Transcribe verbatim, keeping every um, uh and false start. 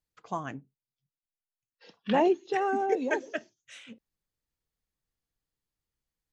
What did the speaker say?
climb. Nice job. Yes.